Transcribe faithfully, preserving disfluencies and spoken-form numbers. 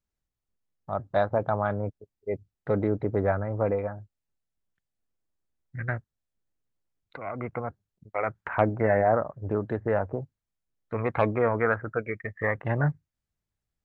और पैसा कमाने के लिए तो ड्यूटी पे जाना ही पड़ेगा, है ना। तो अभी तो मैं बड़ा थक गया यार ड्यूटी से आके। तुम भी थक गए होगे वैसे तो ड्यूटी से आके, है ना।